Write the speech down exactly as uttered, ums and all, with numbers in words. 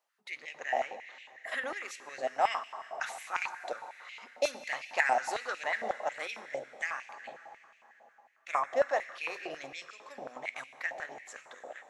tutti gli ebrei? Lui rispose no, affatto. In tal caso dovremmo reinventarli, proprio perché il nemico comune è un catalizzatore.